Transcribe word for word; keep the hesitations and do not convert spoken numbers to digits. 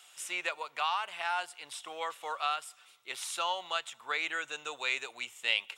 See that what God has in store for us is so much greater than the way that we think.